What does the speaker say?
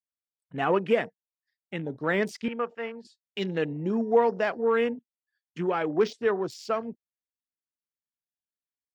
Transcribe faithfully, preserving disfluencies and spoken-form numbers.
Now, again, in the grand scheme of things, in the new world that we're in, do I wish there was some